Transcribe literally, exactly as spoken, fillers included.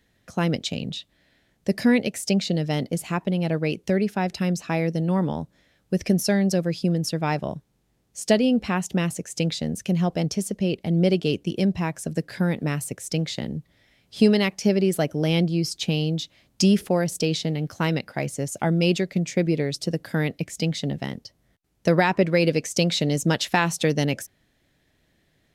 Climate change. The current extinction event is happening at a rate thirty-five times higher than normal, with concerns over human survival. Studying past mass extinctions can help anticipate and mitigate the impacts of the current mass extinction. Human activities like land use change, deforestation, and climate crisis are major contributors to the current extinction event. The rapid rate of extinction is much faster than ex-